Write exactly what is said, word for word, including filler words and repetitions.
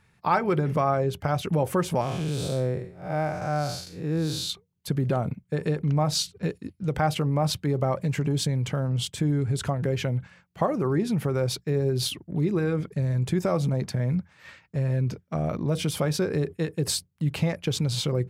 I would advise pastor. Well, first of all, uh, is to be done. It, it must. It, the pastor must be about introducing terms to his congregation. Part of the reason for this is we live in two thousand eighteen, and uh, let's just face it, it, it. It's you can't just necessarily